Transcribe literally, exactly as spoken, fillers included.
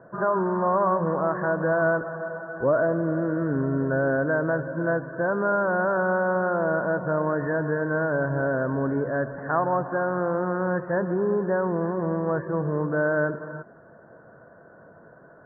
الله أحدا وأنا لمسنا السماء فوجدناها ملئت حرسا شديدا وشهبا